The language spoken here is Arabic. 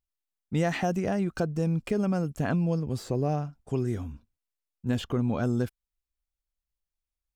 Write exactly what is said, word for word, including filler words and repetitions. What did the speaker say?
مياه هادئة يقدم كلمة للتأمل والصلاة كل يوم. نشكر مؤلف